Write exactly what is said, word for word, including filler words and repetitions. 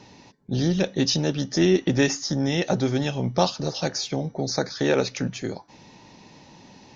L'île est inhabitée et destinée à devenir un parc d'attractions consacré à la sculpture.